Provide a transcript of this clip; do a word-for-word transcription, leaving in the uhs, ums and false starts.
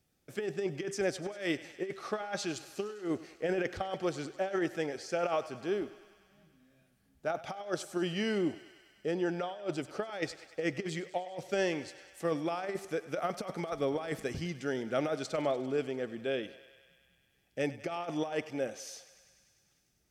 If anything gets in its way, it crashes through and it accomplishes everything it set out to do. That power is for you in your knowledge of Christ. It gives you all things for life. That, that I'm talking about the life that he dreamed. I'm not just talking about living every day. And God-likeness.